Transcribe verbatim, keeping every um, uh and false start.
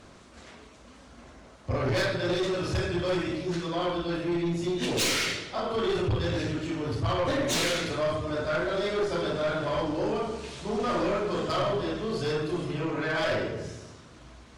Projeto de lei número cento e dois, de quinze de nove de dois mil e vinte e cinco, autoriza o Poder Executivo Municipal a recolher o novo comentário da lei orçamentária anual LOA, com um valor total de duzentos mil reais.